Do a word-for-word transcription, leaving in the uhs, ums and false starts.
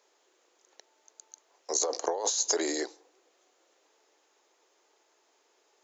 запрос три